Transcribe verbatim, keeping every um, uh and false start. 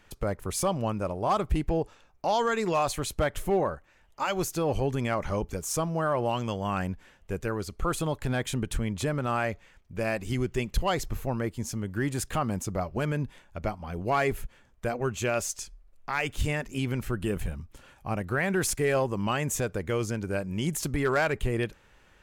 respect for someone that a lot of people already lost respect for. I was still holding out hope that somewhere along the line that there was a personal connection between Jim and I, that he would think twice before making some egregious comments about women, about my wife, that were just, I can't even forgive him. On a grander scale, the mindset that goes into that needs to be eradicated.